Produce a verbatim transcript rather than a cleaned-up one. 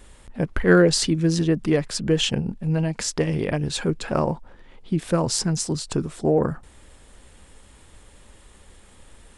At Paris, he visited the exhibition, and the next day, at his hotel, he fell senseless to the floor.